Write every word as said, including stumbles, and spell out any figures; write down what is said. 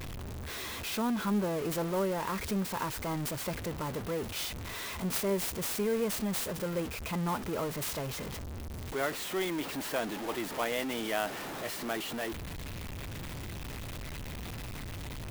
Sean Humber is a lawyer acting for Afghans affected by the breach and says the seriousness of the leak cannot be overstated. We are extremely concerned at what is by any uh, estimation a